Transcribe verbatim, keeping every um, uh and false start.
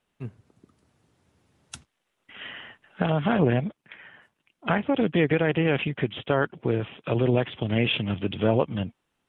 Uh, hi, Lynn. I thought it would be a good idea if you could start with a little explanation of the development